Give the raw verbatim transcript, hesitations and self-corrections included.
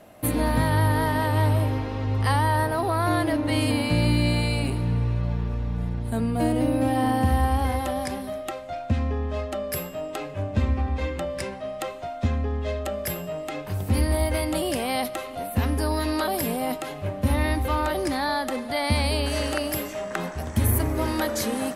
I don't wanna be a murderer. I feel it in the air as I'm doing my hair, preparing for another day. A kiss upon my cheek.